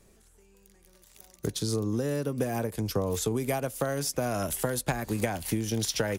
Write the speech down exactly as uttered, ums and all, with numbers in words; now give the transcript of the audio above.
which is a little bit out of control. So we got a first uh first pack. We got Fusion Strike